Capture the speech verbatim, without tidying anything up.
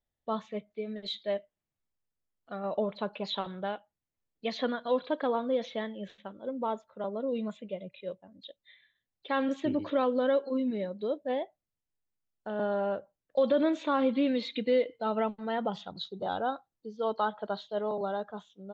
bahsettiğim işte e, ortak yaşamda yaşanan ortak alanda yaşayan insanların bazı kurallara uyması gerekiyor bence. Kendisi Hı bu hı. kurallara uymuyordu ve e, odanın sahibiymiş gibi davranmaya başlamıştı bir ara. Biz de oda arkadaşları olarak aslında